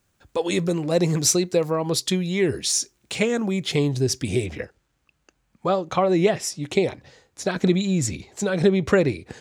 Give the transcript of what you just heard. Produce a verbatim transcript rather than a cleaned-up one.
but we have been letting him sleep there for almost two years. Can we change this behavior? Well, Carly, yes, you can. It's not going to be easy. It's not going to be pretty,